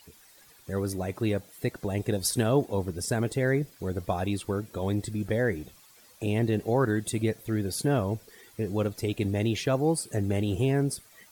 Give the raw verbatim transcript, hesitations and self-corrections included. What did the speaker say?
There was likely a thick blanket of snow over the cemetery where the bodies were going to be buried. And in order to get through the snow, it would have taken many shovels and many hands